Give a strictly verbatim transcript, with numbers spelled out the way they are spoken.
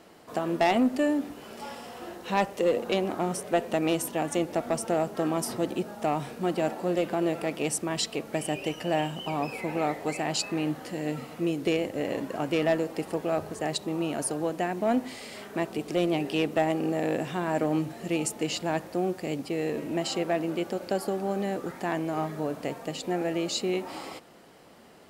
Bent, hát én azt vettem észre, az én tapasztalatom az, hogy itt a magyar kolléganők egész másképp vezetik le a foglalkozást, mint mi a délelőtti foglalkozást, mint mi az óvodában, mert itt lényegében három részt is láttunk, egy mesével indított az óvónő, utána volt egy testnevelési